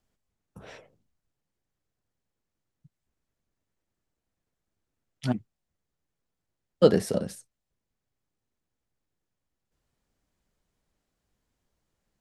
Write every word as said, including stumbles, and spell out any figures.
はい。そうです、そうです。